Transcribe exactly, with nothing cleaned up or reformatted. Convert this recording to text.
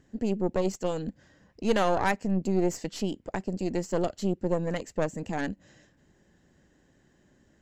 people based on, you know, I can do this for cheap. I can do this a lot cheaper than the next person can.